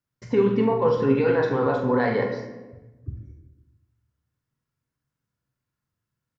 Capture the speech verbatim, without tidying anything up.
Este último construyó las nuevas murallas.